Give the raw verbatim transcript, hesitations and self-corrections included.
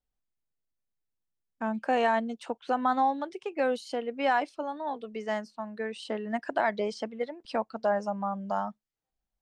Kanka yani çok zaman olmadı ki görüşeli. Bir ay falan oldu biz en son görüşeli. Ne kadar değişebilirim ki o kadar zamanda?